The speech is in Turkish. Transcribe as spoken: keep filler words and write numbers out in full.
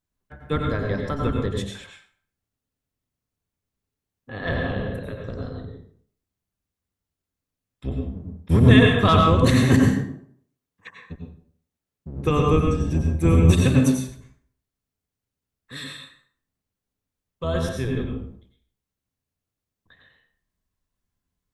dört dergahtan dörtleri çıkar. Evet, evet falan. Bu, bu ne? Pardon. Başlıyorum.